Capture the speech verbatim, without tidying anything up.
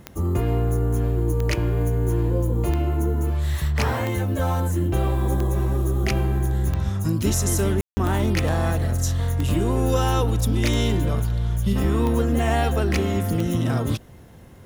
I am not alone. This is a reminder that you are with me, Lord. You will never leave me. I will